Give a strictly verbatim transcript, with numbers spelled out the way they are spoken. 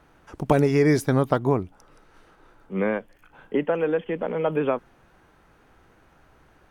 που πανηγυρίζετε ενώ τα γκολ. Ναι, ήταν λες και ήταν ένα ντεζαβού.